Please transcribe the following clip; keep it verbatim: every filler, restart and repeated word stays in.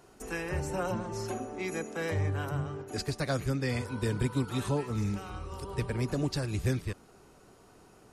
Es que esta canción de, de Enrique Urquijo mmm, te permite muchas licencias.